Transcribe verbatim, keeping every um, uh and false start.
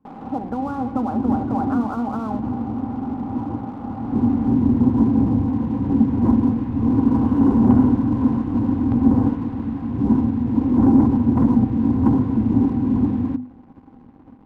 เห็นด้วยสวยสวยสวยเอาเอาเอา